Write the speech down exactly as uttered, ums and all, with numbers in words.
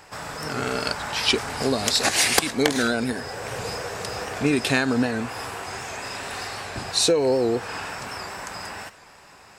Uh, shit, hold on a sec. I keep moving around here. Need a cameraman. So,